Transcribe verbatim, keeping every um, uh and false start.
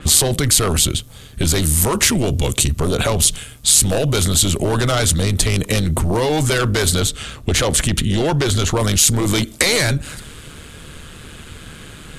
Consulting Services is a virtual bookkeeper that helps small businesses organize, maintain, and grow their business, which helps keep your business running smoothly and